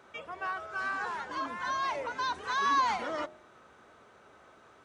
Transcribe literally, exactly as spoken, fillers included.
Come outside! Come outside! Come outside!